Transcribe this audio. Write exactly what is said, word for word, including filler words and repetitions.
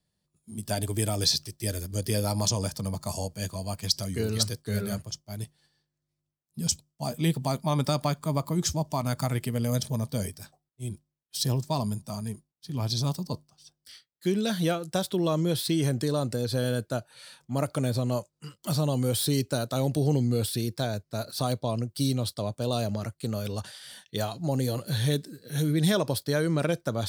mitä niin kuin virallisesti tiedetään. Me tiedetään Mason Lehtonen vaikka H P K, vaikka sitä on julkistettu ja niin poispäin. Niin jos liigavalmentajan paikka on vaikka yksi vapaana ja Kari Kivelle on ensi vuonna töitä, niin jos haluat valmentaa, niin silloinhan se saatat ottaa sen. Kyllä, ja tässä tullaan myös siihen tilanteeseen, että Markkanen sanoi sano myös siitä, tai on puhunut myös siitä, että Saipa on kiinnostava pelaajamarkkinoilla, ja moni on he, hyvin helposti ja ymmärrettävästi